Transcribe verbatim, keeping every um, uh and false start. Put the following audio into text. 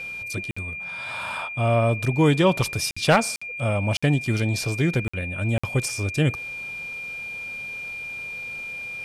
закидываю. А, другое дело то, что сейчас а, мошенники уже не создают объявления, они охотятся за теми, кто